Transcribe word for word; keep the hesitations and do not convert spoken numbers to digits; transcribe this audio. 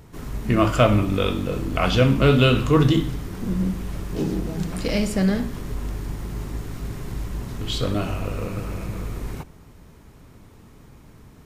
في مقام العجم الكردي. في أي سنة؟ في سنة